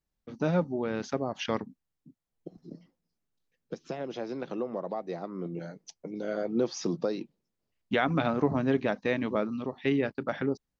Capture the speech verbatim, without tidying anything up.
في دهب وسبعة في شرم. بس احنا مش عايزين نخليهم ورا بعض يا عم يعني. ن- نفصل طيب. يا عم هنروح ونرجع تاني وبعدين نروح، هي هتبقى حلوة.